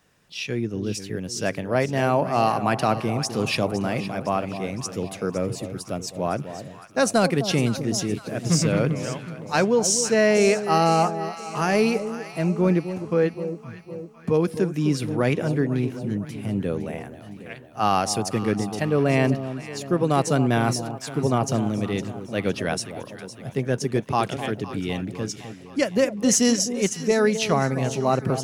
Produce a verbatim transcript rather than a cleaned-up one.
Show you the list here in a second. Right now, uh, my top game still Shovel Knight. My bottom game still Turbo Super Stunt Squad. That's not going to change this episode. I will say uh, I am going to put both of these right underneath Nintendo Land. Uh, so it's going to go Nintendo Land, Scribblenauts Unmasked, Scribblenauts Unlimited, Lego Jurassic World. I think that's a good pocket for it to be in because, yeah, th this is, it's very charming. It has a lot of personality.